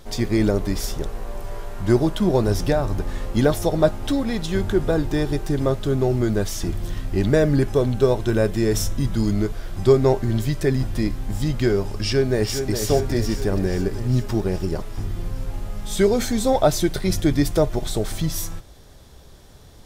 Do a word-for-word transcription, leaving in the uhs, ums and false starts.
tirer l'un des siens. De retour en Asgard, il informa tous les dieux que Balder était maintenant menacé, et même les pommes d'or de la déesse Idun, donnant une vitalité, vigueur, jeunesse, jeunesse et santé éternelles, n'y pourraient rien. Se refusant à ce triste destin pour son fils,